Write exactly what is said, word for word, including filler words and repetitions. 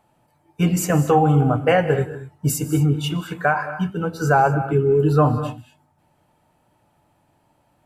Ele sentou em uma pedra e se permitiu ficar hipnotizado pelo horizonte.